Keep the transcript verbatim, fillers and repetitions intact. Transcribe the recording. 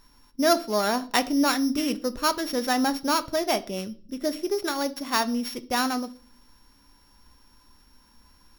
No, Flora, I cannot indeed, for Papa says I must not play that game, because he does not like to have me sit down on the